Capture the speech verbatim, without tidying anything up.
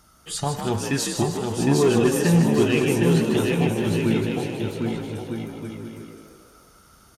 San Francisco, vous listen to reggae music and